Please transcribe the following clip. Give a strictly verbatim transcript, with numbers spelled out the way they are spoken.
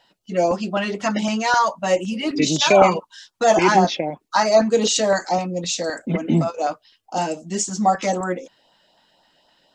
you know, he wanted to come hang out, but he didn't, didn't show. show. But didn't I, show. I am going to share. I am going to share one photo of this is Mark Edward.